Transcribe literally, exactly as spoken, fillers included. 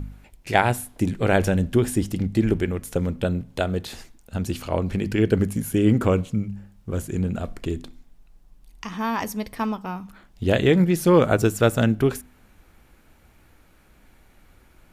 Glas oder halt so einen durchsichtigen Dildo benutzt haben und dann damit haben sich Frauen penetriert, damit sie sehen konnten, was innen abgeht. Aha, also mit Kamera. Ja, irgendwie so. Also es war so ein durch